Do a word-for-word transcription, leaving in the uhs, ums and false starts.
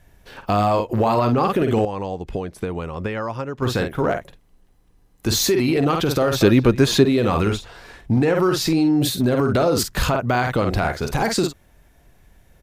Uh, while I'm not going to go on all the points they went on, they are one hundred percent correct. The city, and not just our city, but this city and others, never seems, never does cut back on taxes. Taxes